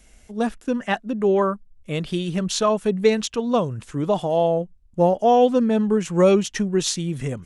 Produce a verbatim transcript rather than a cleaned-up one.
left them at the door, and he himself advanced alone through the hall, while all the members rose to receive him.